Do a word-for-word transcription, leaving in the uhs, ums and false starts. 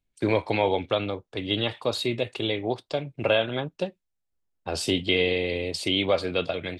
Fuimos como comprando pequeñas cositas que le gustan realmente. Así que sí, va a ser totalmente